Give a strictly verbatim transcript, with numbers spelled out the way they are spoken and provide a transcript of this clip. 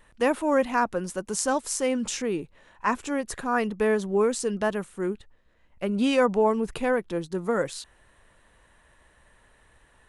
Therefore it happens that the self-same tree, after its kind, bears worse and better fruit, and ye are born with characters diverse.